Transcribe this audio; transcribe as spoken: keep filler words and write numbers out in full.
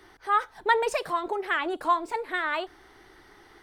ฮะมันไม่ใช่ของคุณหายนี่ของฉันหาย